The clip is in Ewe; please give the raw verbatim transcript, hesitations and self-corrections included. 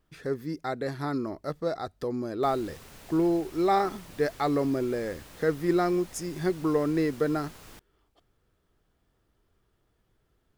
Xevi aɖe hã nɔ eƒe atɔme la le. Klo la ɖe alɔme le xevi la ŋuti hegblɔ nɛ bena